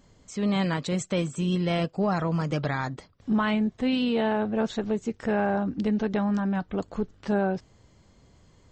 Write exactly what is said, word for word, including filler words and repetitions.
În aceste zile cu aromă de brad. Mai întâi vreau să vă zic că dintotdeauna mi-a plăcut